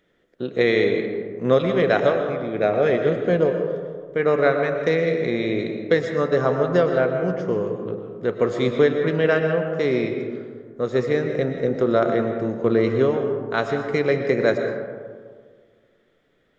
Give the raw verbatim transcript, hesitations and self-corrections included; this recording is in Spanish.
eh, no liberado ni librado de ellos, pero, pero realmente eh, pues nos dejamos de hablar mucho. De por sí fue el primer año que, no sé si en, en, en tu, la- en tu colegio hacen que la integración